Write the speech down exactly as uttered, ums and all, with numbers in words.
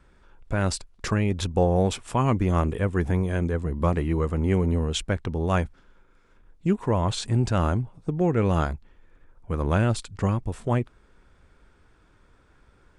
Past trades balls, far beyond everything and everybody you ever knew in your respectable life, you cross, in time, the borderline, where the last drop of white